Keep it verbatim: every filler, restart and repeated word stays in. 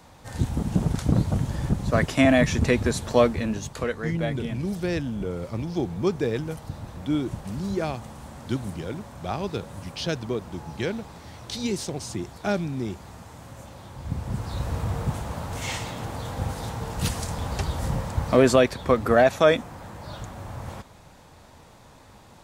So I can actually take this plug and just put it right back in. Nouvelle, un nouveau modèle de l'I A de Google, Bard, du chatbot de Google, qui est censé amener I always like to put graphite